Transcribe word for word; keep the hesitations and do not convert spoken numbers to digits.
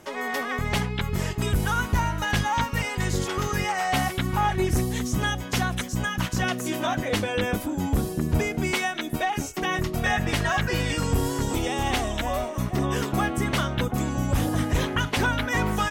You know that my loving is true, yeah. All these Snapchat, Snapchat, you know they belly fool. B B M FaceTime, baby, no be you, yeah. What him man go do? I'm coming for